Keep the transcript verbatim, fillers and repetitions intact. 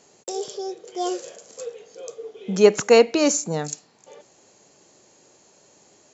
детская песня